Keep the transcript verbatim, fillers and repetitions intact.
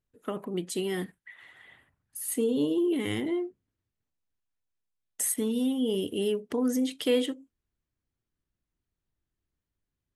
Aquela comidinha. Sim, é. Sim, e, e o pãozinho de queijo.